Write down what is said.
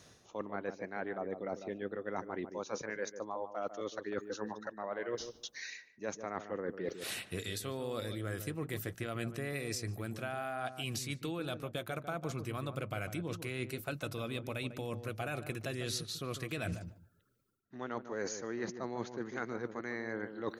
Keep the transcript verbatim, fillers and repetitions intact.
forma el escenario, la decoración. Yo creo que las mariposas en el estómago para todos aquellos que somos carnavaleros ya están a flor de piel. Eso le iba a decir, porque efectivamente se encuentra in situ en la propia carpa, pues ultimando preparativos. ¿Qué, qué falta todavía por ahí por preparar? ¿Qué detalles son los que quedan? Bueno, pues hoy estamos terminando de poner lo que